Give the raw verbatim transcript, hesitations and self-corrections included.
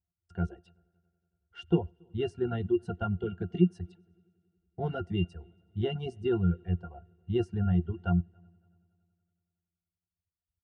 сказать: «Что, если найдутся там только тридцать?» Он ответил: «Я не сделаю этого, если найду там